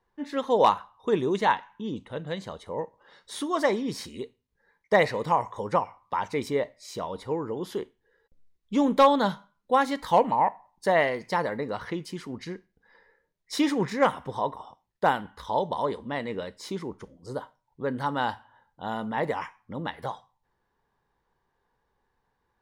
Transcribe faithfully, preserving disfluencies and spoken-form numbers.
之后啊，会留下一团团小球，缩在一起。戴手套、口罩，把这些小球揉碎，用刀呢刮些桃毛，再加点那个黑漆树枝。漆树枝啊不好搞，但淘宝有卖那个漆树种子的，问他们呃买点能买到。